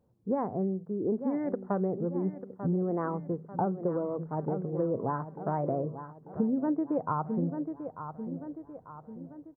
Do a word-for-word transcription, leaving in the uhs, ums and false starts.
Yeah, and the Interior yeah, Department yeah, released a new analysis of the Willow Project late last Friday. Can you run through the options?